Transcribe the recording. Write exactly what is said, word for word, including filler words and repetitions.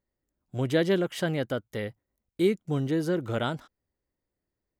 म्हज्या जे लक्षांत येतात ते, एक म्हणजे जर घरांत